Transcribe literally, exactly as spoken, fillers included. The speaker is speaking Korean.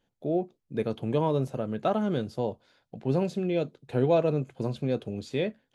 내가 동경하던 사람을 따라하면서 보상 심리와 결과라는 보상 심리와 동시에